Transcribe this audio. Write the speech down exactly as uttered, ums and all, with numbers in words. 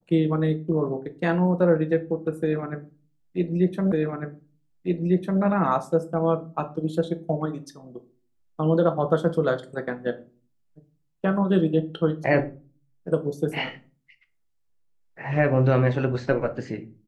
কি মানে কি বলবো, কি কেন তারা রিজেক্ট করতেছে মানে এই রিজেকশন মানে এই রিজেকশনটা না আস্তে আস্তে আমার আত্মবিশ্বাসে কমাই দিচ্ছে বন্ধু। আমার মধ্যে একটা হতাশা চলে আসতেছে কেন জানি, কেন যে রিজেক্ট হয়েছে হ্যাঁ, এটা বুঝতেছি না। হ্যাঁ বন্ধু, আমি আসলে বুঝতে পারতেছি।